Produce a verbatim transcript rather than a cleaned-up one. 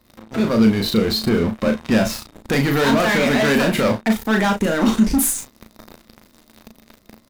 We have other news stories too, but yes. Thank you very I'm much. Sorry, you have a great I, intro. I forgot the other ones.